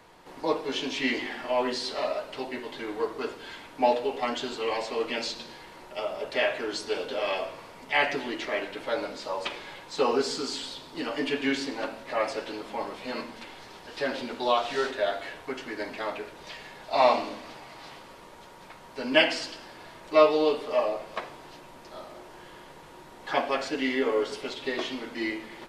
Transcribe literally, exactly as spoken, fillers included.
Multiple position, she always uh, told people to work with multiple punches, and also against uh, attackers that uh, actively try to defend themselves. So this is, you know, introducing that concept in the form of him attempting to block your attack, which we then counter. Um, the next level of uh, uh, complexity or sophistication would be